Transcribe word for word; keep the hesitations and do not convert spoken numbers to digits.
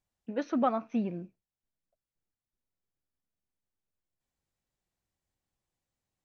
بيلبسوا بناطيل.